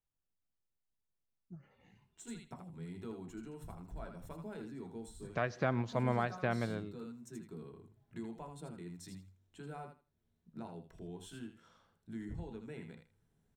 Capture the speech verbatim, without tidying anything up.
最倒霉的，我觉得就是樊哙吧，樊哙也是有够衰。他当时跟这个刘邦算联姻，就是他老婆是吕后的妹妹。